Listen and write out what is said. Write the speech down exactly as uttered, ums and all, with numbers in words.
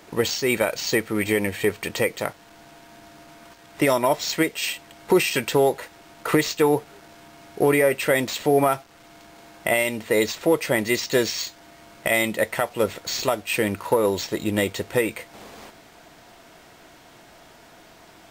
receiver super regenerative detector. The on-off switch, push to talk, crystal, audio transformer, and there's four transistors and a couple of slug tune coils that you need to peak.